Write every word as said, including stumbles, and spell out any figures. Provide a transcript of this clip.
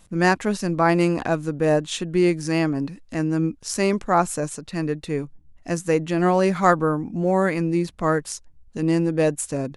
The mattress and binding of the bed should be examined and the same process attended to, as they generally harbor more in these parts than in the bedstead.